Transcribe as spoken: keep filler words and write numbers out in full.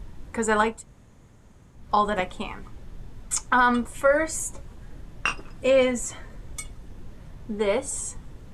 because I liked all that I can. Um, first is this.